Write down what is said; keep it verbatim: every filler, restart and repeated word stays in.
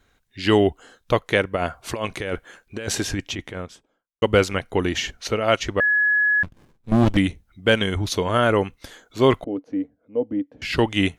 Joe, Tuckerba, Flanker, Dancy Sweet Chickens, Gabez McCollish, Sir Archibald, Moody, Benő huszonhárom, Zorkóci, Nobit, Sogi,